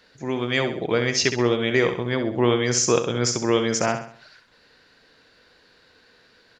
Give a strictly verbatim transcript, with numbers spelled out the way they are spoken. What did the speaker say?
不如文明五，文明七不如文明六，文明五不如文明四，文明四不如文明三。